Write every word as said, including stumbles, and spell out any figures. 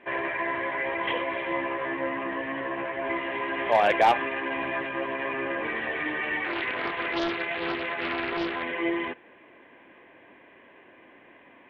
Rồi cặp